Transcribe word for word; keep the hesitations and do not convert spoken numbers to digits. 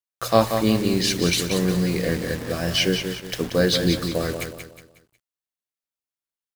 Coffeenis was formerly an advisor to Wesley Clark.